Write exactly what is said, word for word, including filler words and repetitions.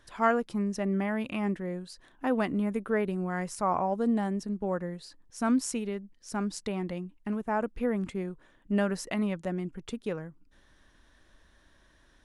Harlequins and Merry Andrews, I went near the grating where I saw all the nuns and boarders, some seated, some standing, and without appearing to notice any of them in particular.